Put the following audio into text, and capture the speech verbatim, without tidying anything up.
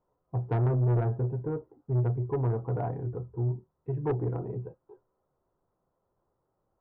Aztán nagymúlás összetört, mint aki komoly akadályon jutott túl, és Bobbyra nézett.